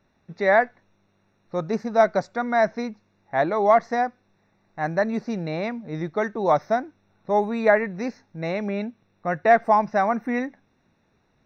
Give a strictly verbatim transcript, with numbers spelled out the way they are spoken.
chat. So, this is a custom message hello WhatsApp, and then you see name is equal to Asan. So, we added this name in contact form seven field.